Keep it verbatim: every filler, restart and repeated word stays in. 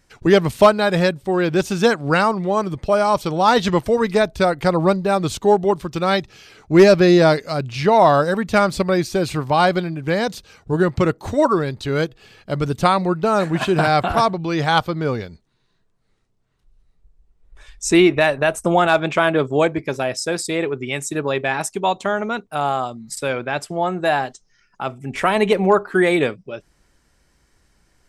We have a fun night ahead for you. This is it, round one of the playoffs. And Elijah, before we get to kind of run down the scoreboard for tonight, we have a, a, a jar. Every time somebody says surviving in advance, we're going to put a quarter into it. And by the time we're done, we should have probably half a million. See, that that's the one I've been trying to avoid because I associate it with the N C double A basketball tournament. Um, so that's one that I've been trying to get more creative with.